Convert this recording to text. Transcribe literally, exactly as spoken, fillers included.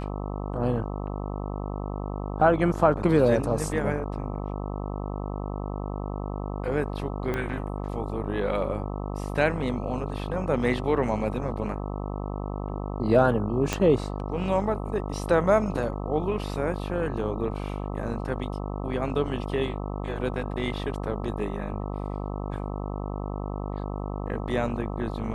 Aynen. Her gün farklı bir hayat Düzenli bir aslında. hayatım var. Evet, çok garip olur ya. İster miyim onu düşünüyorum da mecburum ama değil mi buna? Yani bu şey. Bunu normalde istemem de olursa şöyle olur. Yani tabii ki uyandığım ülkeye göre de değişir tabii de yani. Ya bir anda gözümü